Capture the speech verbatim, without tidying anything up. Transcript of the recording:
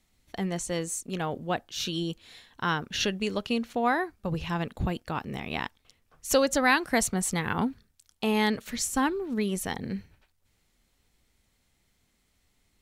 and this is, you know, what she um, should be looking for, but we haven't quite gotten there yet. So it's around Christmas now, and for some reason,